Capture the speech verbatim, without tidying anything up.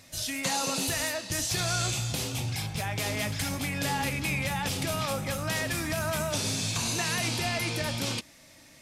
幸せでしょ輝く未来に憧れるよ泣いていた時